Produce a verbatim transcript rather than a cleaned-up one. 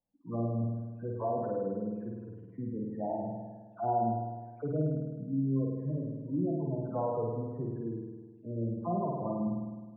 run Trivago and ensure fifty-two bit RAM. Um, but then you kind of re-implement all those use cases in Final Form